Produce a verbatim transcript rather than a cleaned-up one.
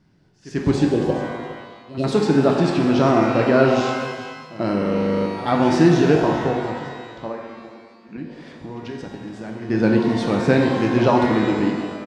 c'est possible de le faire. Bien sûr que c'est des artistes qui ont déjà un bagage euh, avancé, je dirais, par rapport au travail. Roger, ça fait des années, des années qu'il est sur la scène et qu'il est déjà entre les deux pays.